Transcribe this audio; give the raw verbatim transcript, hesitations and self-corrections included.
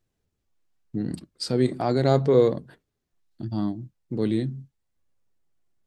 हम्म, सभी अगर आप, हाँ बोलिए।